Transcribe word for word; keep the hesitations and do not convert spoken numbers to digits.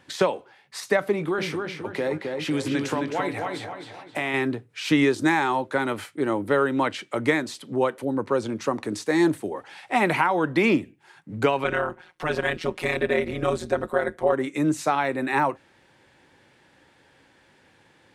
So Stephanie Grisham, okay, okay, she was in the Trump White House, and she is now kind of, you know, very much against what former President Trump can stand for. And Howard Dean, governor, presidential candidate, he knows the Democratic Party inside and out.